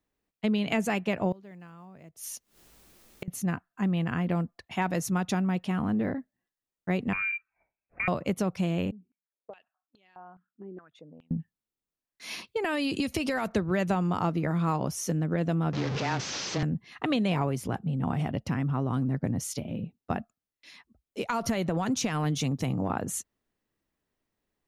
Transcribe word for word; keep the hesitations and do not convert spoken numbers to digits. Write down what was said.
I mean, as I get older now, it's, it's not, I mean, I don't have as much on my calendar right now. So it's okay. But yeah, I know what you mean. You know, you, you figure out the rhythm of your house and the rhythm of your guests. And I mean, they always let me know ahead of time how long they're going to stay. But I'll tell you, the one challenging thing was